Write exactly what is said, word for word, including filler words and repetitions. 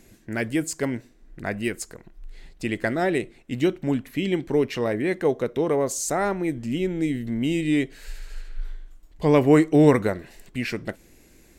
на детском, на детском телеканале идет мультфильм про человека, у которого самый длинный в мире половой орган. Пишут на